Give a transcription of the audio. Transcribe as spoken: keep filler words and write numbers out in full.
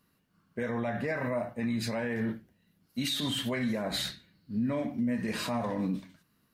Pero la guerra en Israel y sus huellas no me dejaron